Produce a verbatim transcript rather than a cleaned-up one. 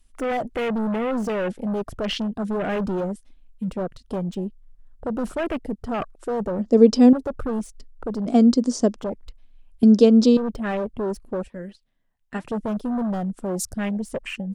"Let there be no reserve in the expression of your ideas," interrupted Genji. But before they could talk further, the return of the priest put an end to the subject, and Genji retired to his quarters, after thanking the nun for his kind reception